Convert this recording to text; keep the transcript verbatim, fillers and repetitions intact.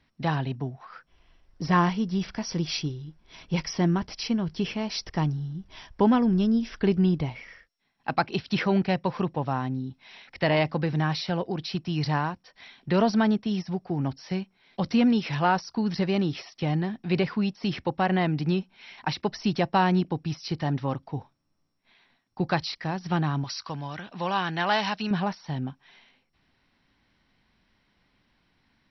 dáli Bůh. Záhy dívka slyší, jak se matčino tiché štkaní pomalu mění v klidný dech. A pak i v tichounké pochrupování, které jakoby vnášelo určitý řád do rozmanitých zvuků noci, od jemných hlásků dřevěných stěn, vydechujících po parném dni, až po psí ťapání po písčitém dvorku. Kukačka, zvaná Moskomor, volá naléhavým hlasem.